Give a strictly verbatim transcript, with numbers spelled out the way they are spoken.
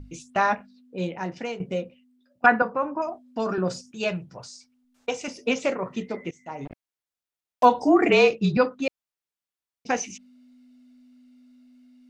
está eh, al frente, cuando pongo por los tiempos, ese, ese rojito que está ahí, ocurre, y yo quiero énfasis